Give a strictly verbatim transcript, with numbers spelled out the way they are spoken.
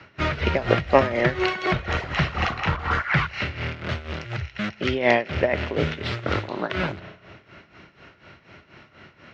Ikaw, fire. Yeah, that glitch is still on my head.